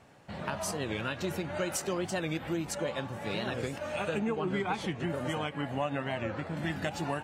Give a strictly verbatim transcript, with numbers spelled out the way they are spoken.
Absolutely, and I do think great storytelling, it breeds great empathy, and I think... And, and you know, we actually do feel like we've won already, because we've got to work